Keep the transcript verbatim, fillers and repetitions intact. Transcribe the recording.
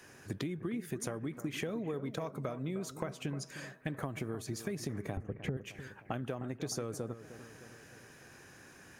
The Debrief, it's our weekly show where we talk about news, questions, and controversies facing the Catholic Church. I'm Dominic D'Souza.